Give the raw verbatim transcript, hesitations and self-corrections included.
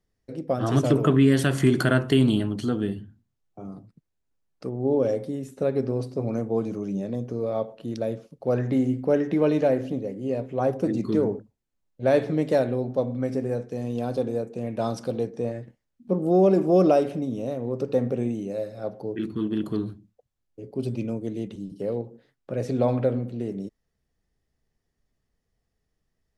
कि पाँच हाँ छः साल मतलब हो गए। कभी ऐसा फील कराते ही नहीं है मतलब है। हाँ, तो वो है कि इस तरह के दोस्त तो होने बहुत जरूरी है, नहीं तो आपकी लाइफ क्वालिटी क्वालिटी वाली लाइफ नहीं रहेगी। आप लाइफ तो जीते बिल्कुल। हो। लाइफ में क्या, लोग पब में चले जाते हैं, यहाँ चले जाते हैं, डांस कर लेते हैं, पर वो वाली वो लाइफ नहीं है, वो तो टेम्परेरी है आपको। बिल्कुल बिल्कुल। ये कुछ दिनों के लिए ठीक है वो, पर ऐसे लॉन्ग टर्म के लिए नहीं।